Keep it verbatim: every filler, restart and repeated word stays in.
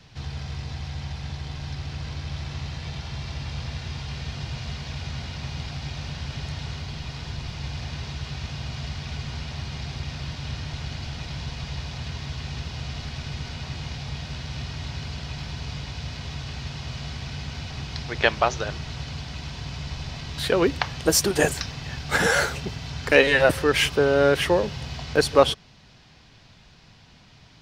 We can bust them. Shall we? Let's do that. Okay, uh, first uh, shore. Let's bust.